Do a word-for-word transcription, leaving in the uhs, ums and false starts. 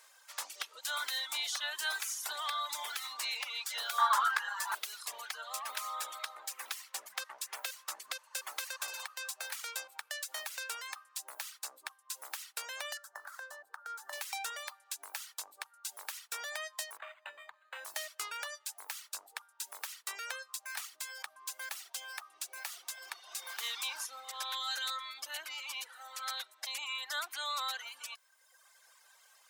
جدا نمیشه دستامون دیگه آره به خدا نمیذارم بری حقی نداری